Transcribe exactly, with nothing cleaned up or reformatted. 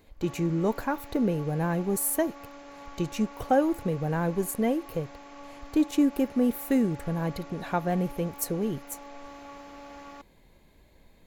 Did you look after me when I was sick? Did you clothe me when I was naked? Did you give me food when I didn't have anything to eat?